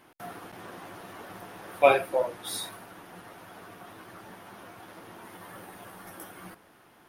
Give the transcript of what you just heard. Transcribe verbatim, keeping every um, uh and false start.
Firefox